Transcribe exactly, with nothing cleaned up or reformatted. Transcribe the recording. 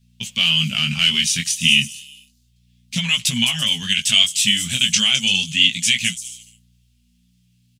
Bound on Highway sixteen. Coming up tomorrow, we're going to talk to Heather Dreible, the executive